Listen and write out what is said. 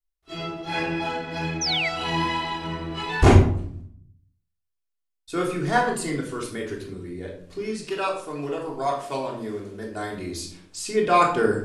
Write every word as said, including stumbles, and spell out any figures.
So if you haven't seen the first Matrix movie yet, please get up from whatever rock fell on you in the mid nineties, see a doctor,